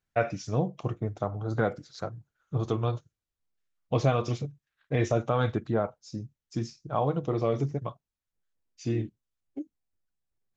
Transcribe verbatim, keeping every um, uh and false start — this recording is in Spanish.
gratis, ¿no? Porque entramos es gratis, o sea, nosotros no, o sea, nosotros, exactamente, P R, sí, sí, sí. Ah, bueno, pero sabes el tema. Sí,